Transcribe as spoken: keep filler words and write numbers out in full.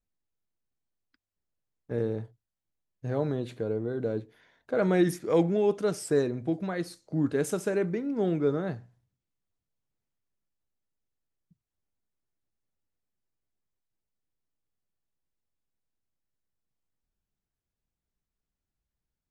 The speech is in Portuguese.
É, realmente, cara, é verdade. Cara, mas alguma outra série, um pouco mais curta? Essa série é bem longa, não é?